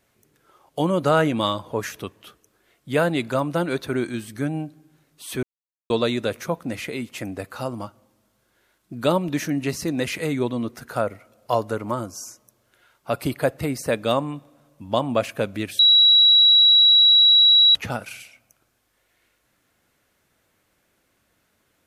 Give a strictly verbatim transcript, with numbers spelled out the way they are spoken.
Onu daima hoş tut. Yani gamdan ötürü üzgün, sürü dolayı da çok neşe içinde kalma. Gam düşüncesi neşe yolunu tıkar, aldırmaz. Hakikatte ise gam bambaşka bir açar.